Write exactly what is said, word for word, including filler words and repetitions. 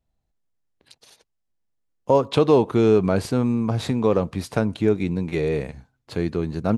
어, 저도 그 말씀하신 거랑 비슷한 기억이 있는 게 저희도 이제